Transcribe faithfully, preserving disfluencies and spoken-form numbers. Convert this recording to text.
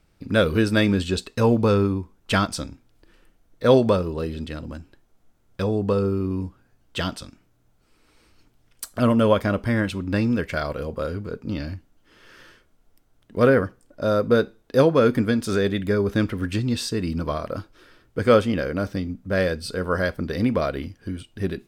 No, his name is just Elbow Johnson. Elbow, ladies and gentlemen. Elbow Johnson. I don't know what kind of parents would name their child Elbow, but, you know, whatever. Uh, but Elbow convinces Eddie to go with him to Virginia City, Nevada, because, you know, nothing bad's ever happened to anybody who's hit it